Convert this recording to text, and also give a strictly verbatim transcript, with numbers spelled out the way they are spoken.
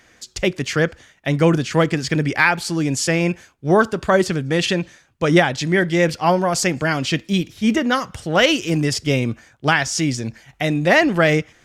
take the trip and go to Detroit because it's going to be absolutely insane, worth the price of admission. But yeah, Jahmyr Gibbs, Amon-Ra Saint Brown should eat. He did not play in this game last season. And then, Ray,